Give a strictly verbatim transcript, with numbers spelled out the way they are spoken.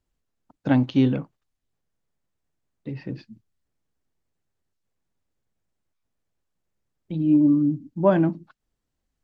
Tranquilo. Sí, sí, sí. Y mm, bueno.